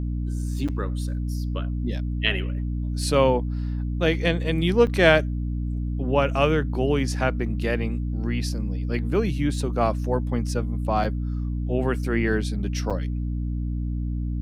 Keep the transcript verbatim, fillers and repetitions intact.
zero sense. But yeah, anyway. So, like, and, and you look at what other goalies have been getting recently. Like, Ville Husso got four point seven five over three years in Detroit.